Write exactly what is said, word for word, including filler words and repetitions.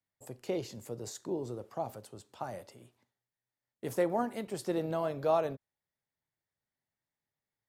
qualification for the schools of the prophets was piety. If they weren't interested in knowing God and